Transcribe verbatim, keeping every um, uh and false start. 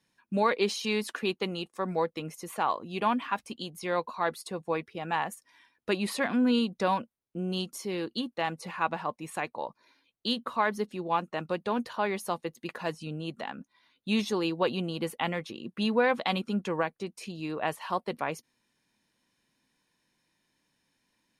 More issues create the need for more things to sell. You don't have to eat zero carbs to avoid P M S, but you certainly don't need to eat them to have a healthy cycle. Eat carbs if you want them, but don't tell yourself it's because you need them. Usually what you need is energy. Beware of anything directed to you as health advice.